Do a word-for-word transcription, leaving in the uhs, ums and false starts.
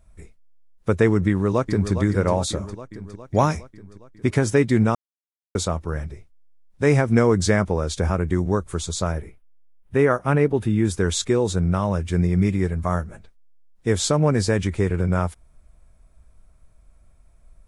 But they would be reluctant to do that also. Why? Because they do not modus operandi. They have no example as to how to do work for society. They are unable to use their skills and knowledge in the immediate environment. If someone is educated enough